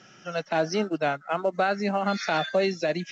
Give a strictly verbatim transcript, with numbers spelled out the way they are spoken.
بدون تزیین بودن، اما بعضی ها هم سقف‌های ظریفی